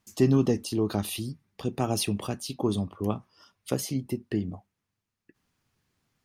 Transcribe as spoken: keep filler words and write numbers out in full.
Sténodactylographie, préparation pratique aux emplois, facilité de paiement.